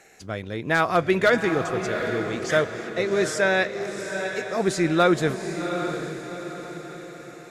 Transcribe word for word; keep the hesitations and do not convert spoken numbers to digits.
Mainly. Now, I've been going through your Twitter over the week, so it was uh, it, obviously loads of